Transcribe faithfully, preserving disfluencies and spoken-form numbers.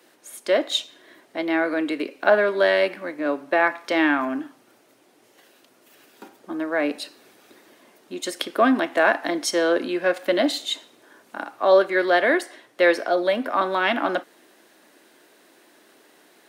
stitch. And now we're going to do the other leg. We're going to go back down on the right. You just keep going like that until you have finished uh, all of your letters. There's a link online on the